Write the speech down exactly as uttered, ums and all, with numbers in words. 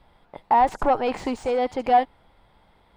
Ask what makes me say that again.